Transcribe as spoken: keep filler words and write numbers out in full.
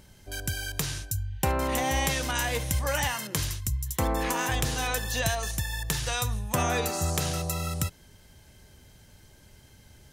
Hey my friend, I'm not just a voice.